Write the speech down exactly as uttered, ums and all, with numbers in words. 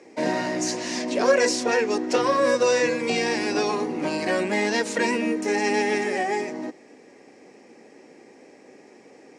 Yo resuelvo todo el miedo, mírame de frente.